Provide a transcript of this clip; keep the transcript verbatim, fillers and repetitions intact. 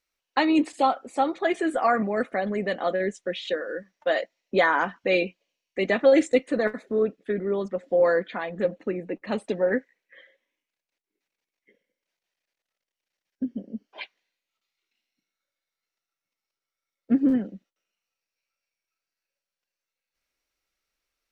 I mean, so, some places are more friendly than others for sure, but yeah, they they definitely stick to their food food rules before trying to please the customer. Mhm. Mhm.